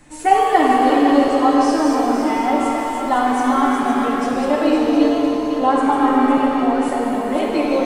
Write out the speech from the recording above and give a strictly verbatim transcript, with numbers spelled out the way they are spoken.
Cell containment is also known as plasma membrane. So wherever you feel plasma membrane or cell membrane, they go